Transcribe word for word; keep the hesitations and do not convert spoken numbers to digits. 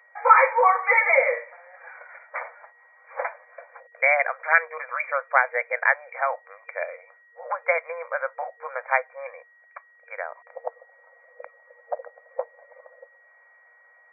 Five more minutes! Dad, I'm trying to do this research project and I need help. Okay. What was that name of the boat from the Titanic? Get out.